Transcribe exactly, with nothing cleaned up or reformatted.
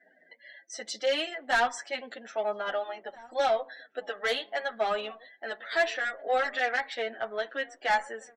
So today, valves can control not only the flow, but the rate and the volume and the pressure or direction of liquids, gases,